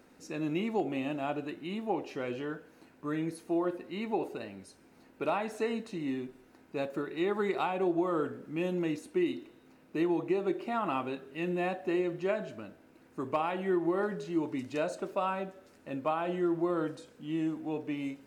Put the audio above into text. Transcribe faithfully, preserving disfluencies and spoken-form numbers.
And an evil man out of the evil treasure brings forth evil things. But I say to you that for every idle word men may speak, they will give account of it in that day of judgment. For by your words you will be justified, and by your words you will be